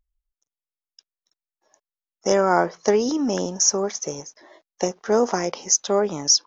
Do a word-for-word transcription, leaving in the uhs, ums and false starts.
There are three main sources that provide historians